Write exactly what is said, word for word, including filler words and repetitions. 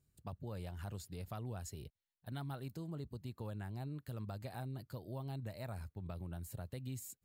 Papua yang harus dievaluasi. Enam hal itu meliputi kewenangan Kelembagaan Keuangan Daerah Pembangunan Strategis,